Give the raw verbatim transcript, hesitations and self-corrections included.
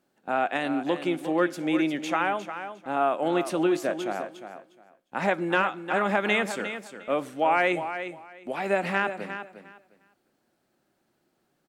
uh, and looking forward to meeting your child, uh, only to lose that child. I have not. I don't have an answer of why why that happened.